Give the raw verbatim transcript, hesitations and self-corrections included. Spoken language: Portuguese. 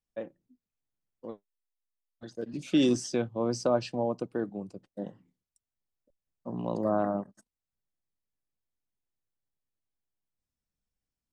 É, hoje tá difícil. Vou ver se eu acho uma outra pergunta. Pera aí. Vamos lá.